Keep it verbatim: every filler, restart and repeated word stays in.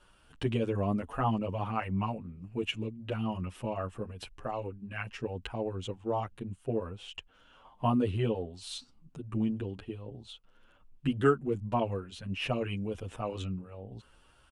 together on the crown of a high mountain, which looked down afar from its proud natural towers of rock and forest, on the hills, the dwindled hills, begirt with bowers and shouting with a thousand rills.